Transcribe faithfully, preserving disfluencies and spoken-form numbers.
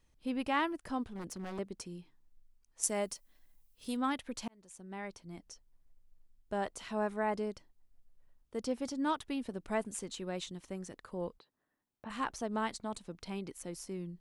He began with compliments on my liberty, said he might pretend to some merit in it, but, however, added that if it had not been for the present situation of things at court, perhaps I might not have obtained it so soon.